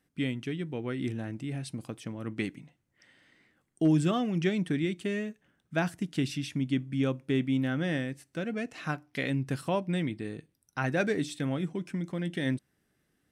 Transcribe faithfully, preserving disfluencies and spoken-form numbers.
بیا اینجا یه بابای ایرلندی هست میخواد شما رو ببینه. اوضاع اونجا اینطوریه که وقتی کشیش میگه بیا ببینمت داره بهت حق انتخاب نمیده. ادب اجتماعی حکم میکنه که انت...